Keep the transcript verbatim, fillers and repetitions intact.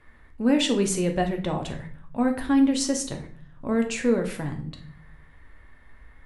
Where shall we see a better daughter, or a kinder sister, or a truer friend?